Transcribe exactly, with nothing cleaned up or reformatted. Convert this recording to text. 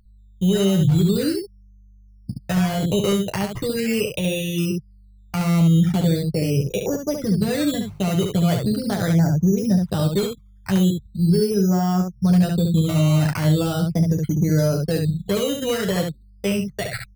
with Woodley. Um, it was actually a, um, how do I say, it was like a very nostalgic song, like thinking back right now, it's really nostalgic. I really love One Note Casino, I love Sense of Hero, so those were the things that